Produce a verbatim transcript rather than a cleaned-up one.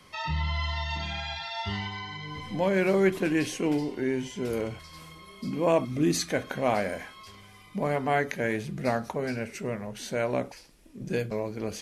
Moji roditelji su iz uh, dva bliska kraja. Moja majka je iz Brankovine, čuvenog sela, gde je rodila se